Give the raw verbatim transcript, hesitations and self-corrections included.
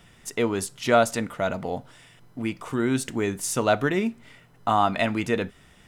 It was just incredible. We cruised with Celebrity, um, and we did a